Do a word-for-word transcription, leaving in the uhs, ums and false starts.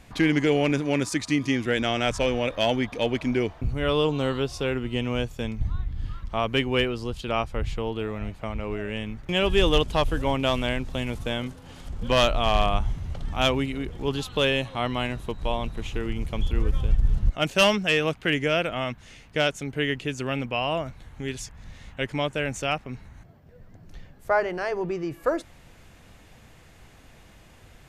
To go one to, one to sixteen teams right now, and that's all we want. All we all we can do. We were a little nervous there to begin with, and a uh, big weight was lifted off our shoulder when we found out we were in. And it'll be a little tougher going down there and playing with them, but uh, I, we, we we'll just play our minor football, and for sure we can come through with it. On film, they look pretty good. Um, got some pretty good kids to run the ball, and we just got to come out there and stop them. Friday night will be the first